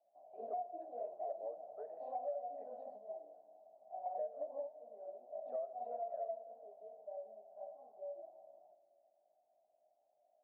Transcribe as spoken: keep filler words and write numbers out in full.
Most British John C.